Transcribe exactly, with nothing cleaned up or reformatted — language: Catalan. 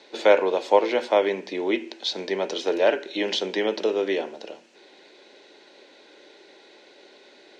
Un ferro de forja fa vint-i-huit centímetres de llarg i un centímetre de diàmetre.